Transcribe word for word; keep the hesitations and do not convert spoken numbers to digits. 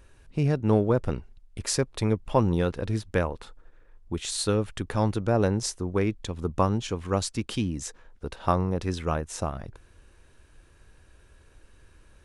He had no weapon, excepting a poniard at his belt, which served to counterbalance the weight of the bunch of rusty keys that hung at his right side.